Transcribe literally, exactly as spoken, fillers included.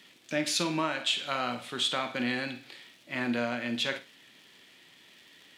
Thanks so much uh, for stopping in and uh, and check.